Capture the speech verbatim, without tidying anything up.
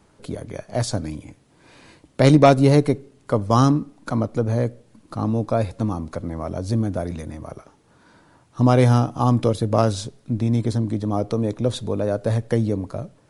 किया गया, ऐसा नहीं है। पहली बात यह है कि कव्वाम का मतलब है कामों का एहतमाम करने वाला, जिम्मेदारी लेने वाला। हमारे यहाँ आम तौर से बाज़ दीनी किस्म की जमातों में एक लफ्ज़ बोला जाता है कय्यम का,